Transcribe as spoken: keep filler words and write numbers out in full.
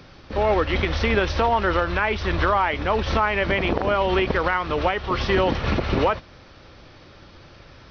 Forward, you can see the cylinders are nice and dry. No sign of any oil leak around the wiper seal. What